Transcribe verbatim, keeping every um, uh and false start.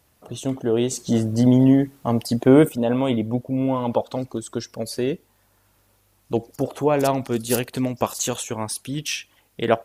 J'ai l'impression que le risque il se diminue un petit peu. Finalement, il est beaucoup moins important que ce que je pensais. Donc pour toi, là, on peut directement partir sur un speech et leur